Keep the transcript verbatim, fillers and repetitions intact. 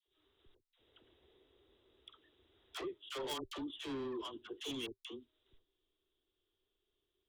Okay, so on to on to team meeting.